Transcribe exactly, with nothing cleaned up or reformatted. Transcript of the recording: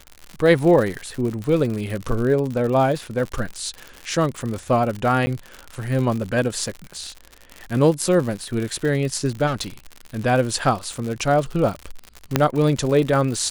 Brave warriors, who would willingly have periled their lives for their prince, shrunk from the thought of dying for him on the bed of sickness. And old servants who had experienced his bounty, and that of his house from their childhood up, were not willing to lay down the